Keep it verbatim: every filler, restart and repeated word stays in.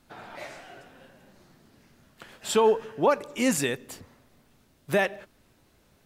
So what is it that